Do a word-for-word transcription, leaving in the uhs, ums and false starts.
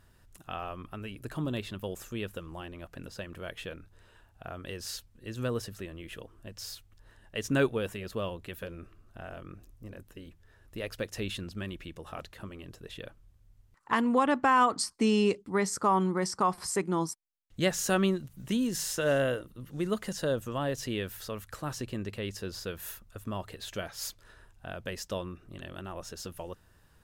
Um, and the, the combination of all three of them lining up in the same direction um, is is relatively unusual. It's it's noteworthy as well, given um, you know the the expectations many people had coming into this year. And what about the risk-on, risk-off signals? Yes, I mean, these, uh, we look at a variety of sort of classic indicators of, of market stress uh, based on, you know, analysis of volatility.